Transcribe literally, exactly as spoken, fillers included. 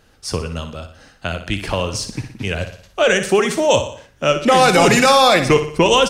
sort of number uh, because, you know, I don't forty-four. Uh, nine ninety-nine. So, so I